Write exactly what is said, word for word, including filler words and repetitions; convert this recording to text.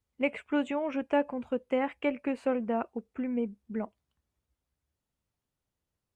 L'explosion jeta contre terre quelques soldats aux plumets blancs.